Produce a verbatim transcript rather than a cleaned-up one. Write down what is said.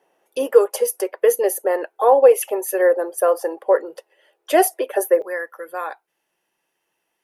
Egotistic businessmen always consider themselves important just because they wear a cravat.